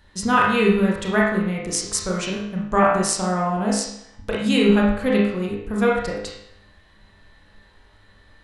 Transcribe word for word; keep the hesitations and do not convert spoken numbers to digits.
It is not you who have directly made this exposure and brought this sorrow on us, but you hypocritically provoked it.